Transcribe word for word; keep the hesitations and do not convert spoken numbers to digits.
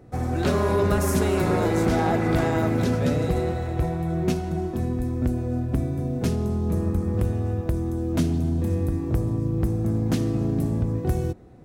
Blow my sails right round the bend.